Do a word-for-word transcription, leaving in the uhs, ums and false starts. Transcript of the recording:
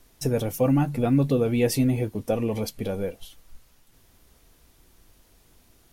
de reforma, quedando todavía sin ejecutar los respiraderos.